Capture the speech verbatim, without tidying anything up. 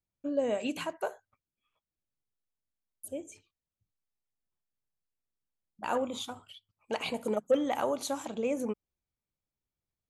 كل عيد حتى. اساسي. ده اول الشهر. لا احنا كنا كل اول شهر لازم.